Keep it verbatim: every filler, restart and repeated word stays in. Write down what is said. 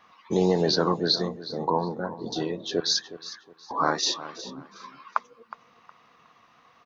n inyemezabuguzi ni ngombwa igihe cyose uhashye